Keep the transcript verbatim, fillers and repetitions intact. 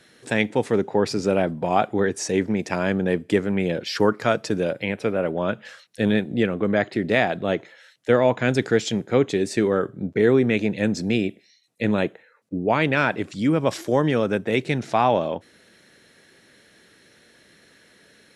Thankful for the courses that I've bought where it's saved me time and they've given me a shortcut to the answer that I want. And then, you know, going back to your dad, like there are all kinds of Christian coaches who are barely making ends meet. And like, why not? If you have a formula that they can follow,